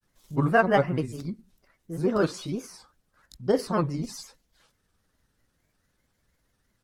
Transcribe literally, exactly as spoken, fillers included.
Boulevard d'Arlésie, zéro six, deux cent dix